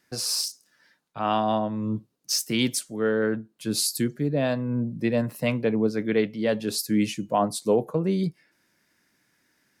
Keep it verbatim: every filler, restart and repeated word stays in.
um, states were just stupid and didn't think that it was a good idea just to issue bonds locally.